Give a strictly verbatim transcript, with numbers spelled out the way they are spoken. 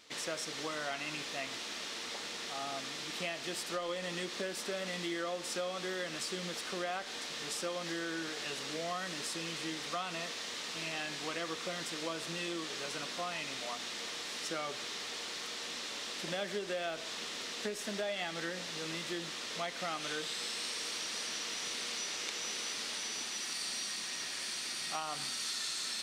excessive wear on anything. Um, you can't just throw in a new piston into your old cylinder and assume it's correct. The cylinder is worn as soon as you run it, and whatever clearance it was new, it doesn't apply anymore. So to measure the piston diameter, you'll need your micrometer. Um,